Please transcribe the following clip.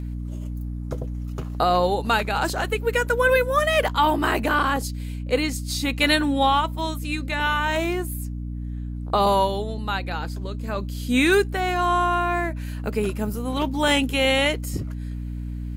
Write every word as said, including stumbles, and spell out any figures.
Oh my gosh, I think we got the one we wanted. Oh my gosh, it is chicken and waffles, you guys. Oh my gosh, look how cute they are. Okay, he comes with a little blanket.